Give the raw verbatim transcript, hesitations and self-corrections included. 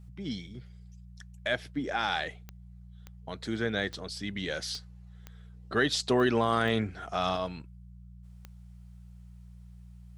B, F B I on Tuesday nights on C B S. Great storyline. Um,